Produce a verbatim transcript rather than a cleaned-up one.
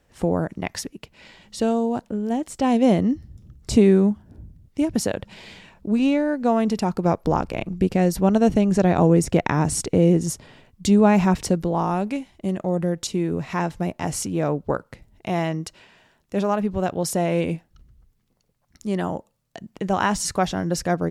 for next week. So let's dive in to the episode. We're going to talk about blogging because one of the things that I always get asked is, do I have to blog in order to have my S E O work? And there's a lot of people that will say, you know, they'll ask this question on a discovery